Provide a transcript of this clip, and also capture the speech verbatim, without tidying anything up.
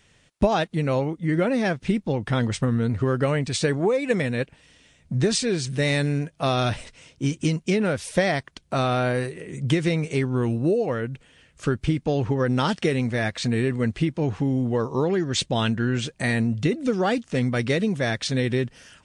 But, you know, you're going to have people, Congresswoman, who are going to say, wait a minute, this is then, uh, in, in effect, uh, giving a reward for people who are not getting vaccinated when people who were early responders and did the right thing by getting vaccinated